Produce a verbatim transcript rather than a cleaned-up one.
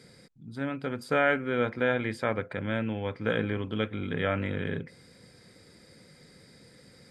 زي ما انت بتساعد هتلاقي اللي يساعدك كمان، وهتلاقي اللي يرد لك ال- يعني